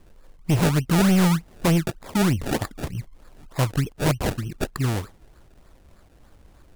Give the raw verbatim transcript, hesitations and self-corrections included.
We have a glimmering, faint, cooling pattern of the absolute pure.